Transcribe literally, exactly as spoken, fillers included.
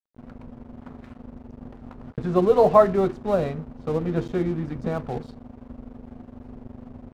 which is a little hard to explain, so let me just show you these examples.